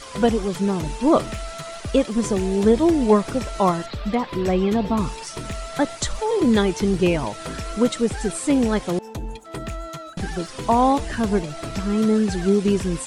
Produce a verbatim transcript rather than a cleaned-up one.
But it was not a book. It was a little work of art that lay in a box, a toy nightingale, which was to sing like a... It was all covered with diamonds, rubies, and